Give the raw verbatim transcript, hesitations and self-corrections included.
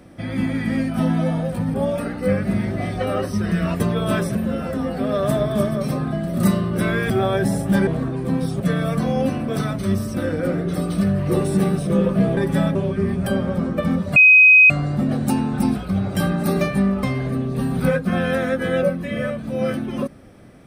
Porque mi vida sea gastada en la estrella que alumbra mi ser, luz sin sombra ya no hay nada.